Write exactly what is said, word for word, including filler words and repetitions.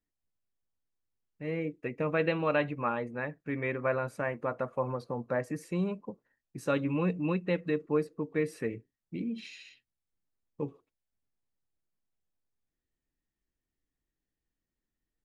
Eita, então vai demorar demais, né? Primeiro vai lançar em plataformas como P S cinco e só de muito, muito tempo depois para o P C. Ixi. o-